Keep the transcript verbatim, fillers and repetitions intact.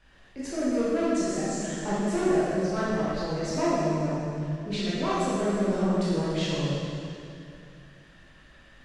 It's going to be a great success. I can say that because my part is only a small one. We should make lots of regular home to, I'm sure.